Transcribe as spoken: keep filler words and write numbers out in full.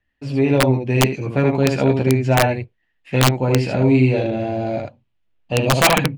حاسس بإيه لو متضايق؟ فاهم كويس أوي طريقة زعلي، فاهم كويس أوي. آه، هيبقى صاحب